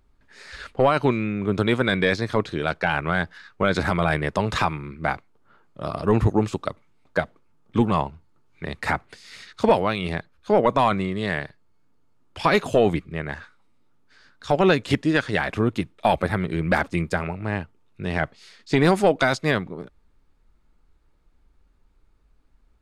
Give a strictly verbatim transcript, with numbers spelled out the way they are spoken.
เพราะว่าคุณคุณโทนี่ เฟอร์นันเดสเนี่ยเขาถือหลักการว่าเวลาจะทำอะไรเนี่ยต้องทำแบบร่วมทุกข์ร่วมสุขกับกับลูกน้องนะครับเขาบอกว่าอย่างนี้ฮะเขาบอกว่าตอนนี้เนี่ยเพราะไอ้โควิดเนี่ยนะเขาก็เลยคิดที่จะขยายธุรกิจออกไปทำอย่างอื่นแบบจริงจังมากๆนะครับสิ่งที่เขาโฟกัสเนี่ย